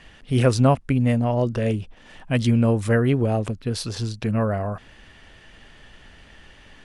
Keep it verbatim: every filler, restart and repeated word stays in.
He has not been in all day, and you know very well that this is his dinner hour.